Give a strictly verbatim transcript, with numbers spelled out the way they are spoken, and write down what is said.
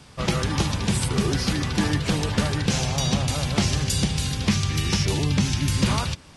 そして